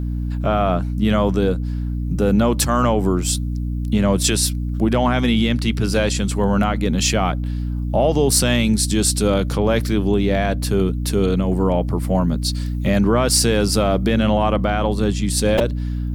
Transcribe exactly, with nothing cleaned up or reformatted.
Uh, you know, the the no turnovers, you know, it's just we don't have any empty possessions where we're not getting a shot. All those things just uh, collectively add to, to an overall performance. And Russ has uh, been in a lot of battles, as you said.